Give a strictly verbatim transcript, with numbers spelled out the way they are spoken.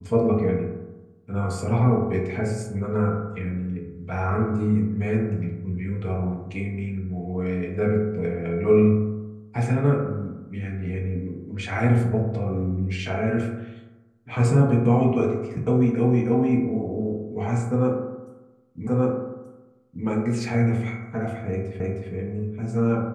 من فضلك يعني. انا الصراحه بقيت حاسس ان انا يعني بقى عندي ادمان للكمبيوتر والجيمينج ولعبه آه، لول. حاسس ان انا م- يعني يعني مش عارف ابطل، مش عارف. حاسس ان انا بقيت بقعد وقت كتير قوي قوي قوي و- و- وحاسس ان انا ان انا ما انجزتش حاجه في ح- حاجه في حياتي في حياتي فاهمني. حاسس ان انا